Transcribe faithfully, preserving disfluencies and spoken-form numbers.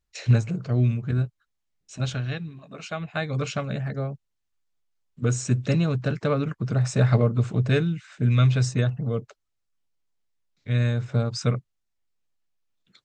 نازله تعوم وكده. بس انا شغال ما اقدرش اعمل حاجه، ما اقدرش اعمل اي حاجه. بس التانية والتالتة بقى دول كنت رايح سياحة برضه في أوتيل في الممشى السياحي برضه. آه فبصراحة